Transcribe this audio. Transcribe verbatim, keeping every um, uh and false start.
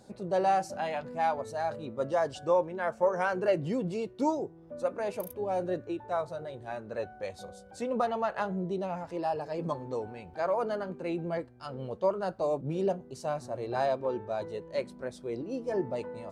Ito dalas ay ang Kawasaki Bajaj Dominar four hundred U G two sa presyong two hundred eight thousand nine hundred pesos. Sino ba naman ang hindi nakakilala kay Mang Doming? Karoon na ng trademark ang motor na to bilang isa sa reliable budget expressway legal bike ngayon.